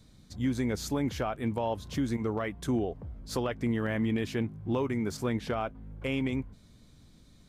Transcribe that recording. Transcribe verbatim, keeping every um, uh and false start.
Using a slingshot involves choosing the right tool, selecting your ammunition, loading the slingshot, aiming,